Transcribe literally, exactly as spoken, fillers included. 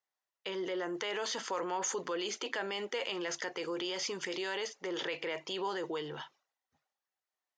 El delantero se formó futbolísticamente en las categorías inferiores del Recreativo de Huelva.